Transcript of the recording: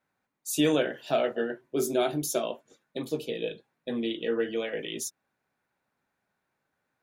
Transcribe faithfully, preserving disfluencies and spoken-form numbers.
Sealer, however, was not himself implicated in the irregularities.